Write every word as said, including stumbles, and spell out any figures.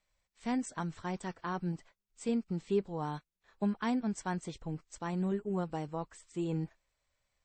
Fans am Freitagabend, zehnten Februar, um einundzwanzig Uhr zwanzig bei Vox sehen.